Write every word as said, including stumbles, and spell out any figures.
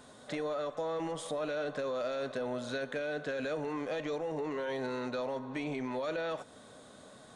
وأقاموا الصلاة وآتوا الزكاة لهم أجرهم عند ربهم ولا